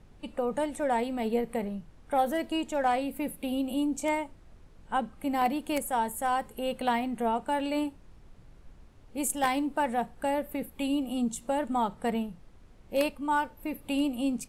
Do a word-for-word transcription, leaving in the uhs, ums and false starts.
Total चौड़ाई major करें। Trouser की चौड़ाई पंद्रह इंच है। अब किनारी के साथ साथ एक लाइन ड्रॉ कर लें। इस लाइन पर रखकर पंद्रह इंच पर मार्क करें। एक मार्क पंद्रह इंच